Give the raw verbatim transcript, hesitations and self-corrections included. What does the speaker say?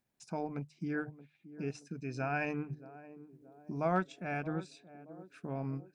installment here is to design large adders from